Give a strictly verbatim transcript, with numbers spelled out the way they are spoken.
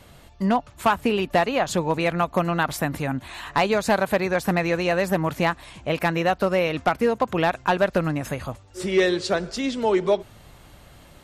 no facilitaría su gobierno con una abstención. A ello se ha referido este mediodía desde Murcia el candidato del Partido Popular, Alberto Núñez Feijóo. Si el sanchismo y Vox